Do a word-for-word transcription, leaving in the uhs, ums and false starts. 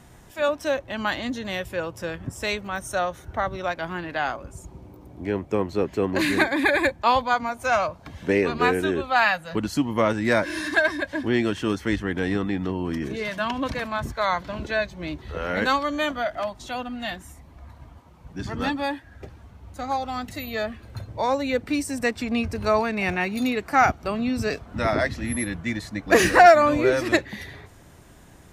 filter and my engineer filter saved myself probably like a hundred dollars. Give him thumbs up. Tell him again. All by myself. Bam, with my supervisor. With the supervisor, yeah. We ain't gonna show his face right now. You don't need to know who he is. Yeah, don't look at my scarf. Don't judge me. All right. And don't remember. Oh, show them this. This remember is to hold on to your all of your pieces that you need to go in there. Now you need a cup. Don't use it. Nah, actually, you need a Adidas sneak like that. Don't use it.